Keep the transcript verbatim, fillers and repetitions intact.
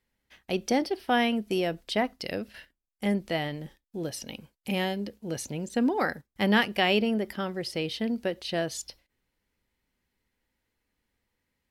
identifying the objective, and then listening and listening some more, and not guiding the conversation, but just